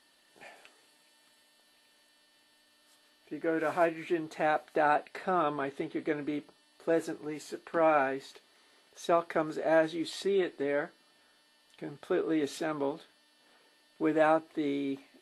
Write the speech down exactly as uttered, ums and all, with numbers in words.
If you go to hydrogen tap dot com, I think you're going to be pleasantly surprised. The cell comes as you see it there, completely assembled, without the